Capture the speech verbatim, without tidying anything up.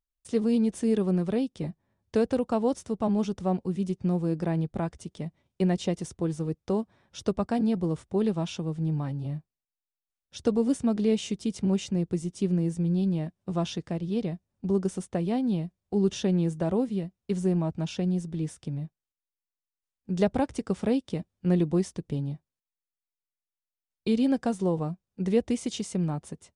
Если вы инициированы в рейки, то это руководство поможет вам увидеть новые грани практики и начать использовать то, что пока не было в поле вашего внимания. Чтобы вы смогли ощутить мощные позитивные изменения в вашей карьере, благосостоянии, улучшении здоровья и взаимоотношений с близкими. Для практиков рейки на любой ступени. Ирина Козлова, две тысячи семнадцать.